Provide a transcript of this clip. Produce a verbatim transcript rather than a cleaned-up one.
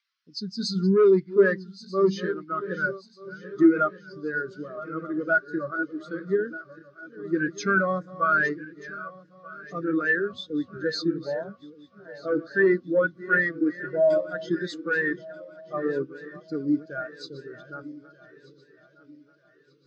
And since this is really quick motion, I'm not going to do it up to there as well. And I'm going to go back to one hundred percent here. I'm going to turn off my other layers so we can just see the ball. I'll create one frame with the ball. Actually, this frame, I will delete that so there's nothing.